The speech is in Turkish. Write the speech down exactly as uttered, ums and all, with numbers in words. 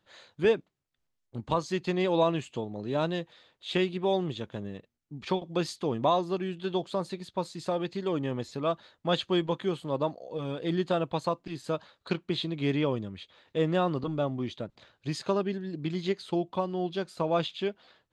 Ve pas yeteneği olağanüstü olmalı. Yani şey gibi olmayacak hani, çok basit oyun. Bazıları yüzde doksan sekiz pas isabetiyle oynuyor mesela. Maç boyu bakıyorsun adam e, elli tane pas attıysa kırk beşini geriye oynamış. E ne anladım ben bu işten? Risk alabilecek, soğukkanlı olacak, savaşçı